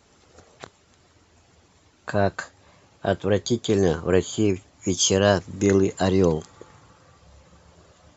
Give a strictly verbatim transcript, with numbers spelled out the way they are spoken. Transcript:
как отвратительно в россии вечера белый орел